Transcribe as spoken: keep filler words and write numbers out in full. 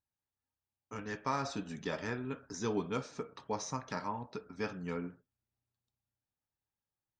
un impasse du Garel, zéro neuf, trois cent quarante Verniolle